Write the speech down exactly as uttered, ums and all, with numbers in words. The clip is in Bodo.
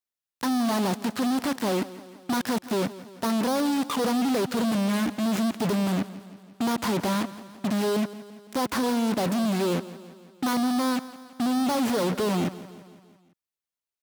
आलासिफोरनि थाखाय माखासे बांद्राय खौरां बिलाइफोर मोननो मिजिं थिदोंमोन, नाथाय दा बियो जाथावै बादि नुयो, मानोना नों बायजोआव दं।